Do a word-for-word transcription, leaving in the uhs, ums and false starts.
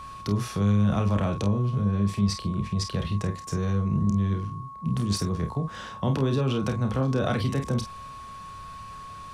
Alvar Aalto, fiński, fiński architekt dwudziestego wieku. On powiedział, że tak naprawdę architektem